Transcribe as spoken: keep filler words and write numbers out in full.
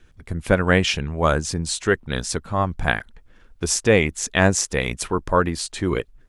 The Confederation was in strictness a compact. The states, as states, were parties to it.